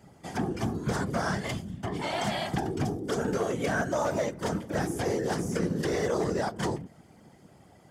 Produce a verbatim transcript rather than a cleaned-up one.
Cuando ya no me complace el acelero de a poco.